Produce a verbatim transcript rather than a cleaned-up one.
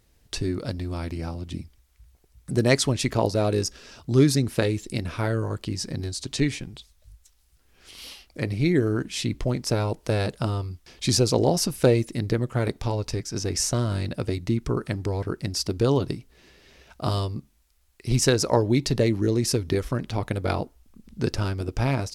to a new ideology. The next one she calls out is losing faith in hierarchies and institutions. And here she points out that, um, she says, a loss of faith in democratic politics is a sign of a deeper and broader instability. Um, he says, are we today really so different, talking about the time of the past?